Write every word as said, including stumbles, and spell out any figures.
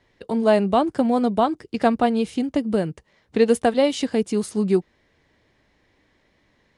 онлайн-банка Монобанк и компании FinTech Band, предоставляющих ай ти-услуги.